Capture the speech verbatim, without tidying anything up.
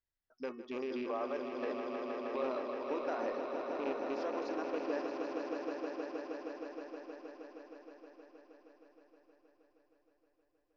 मतलब जो स्वागत है वह होता है। तो दूसरा क्वेश्चन आपका क्या है?